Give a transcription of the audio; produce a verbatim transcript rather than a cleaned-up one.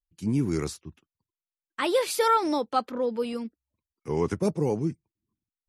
не вырастут. А я все равно попробую. Вот и попробуй.